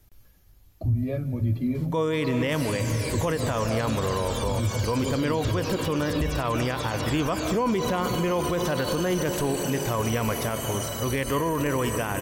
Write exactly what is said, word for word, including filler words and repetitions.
Ubwo weri nemwe ukore tauni ya Murorogo kilomita mirongo itatu ni tauni ya Athi River, kilomita mirongo itandatu na ithatu ni tauni ya Machakos. Rugendo ruru ni rwa igari.